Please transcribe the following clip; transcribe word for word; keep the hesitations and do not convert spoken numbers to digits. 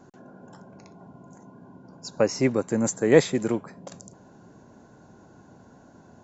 Спасибо, ты настоящий друг.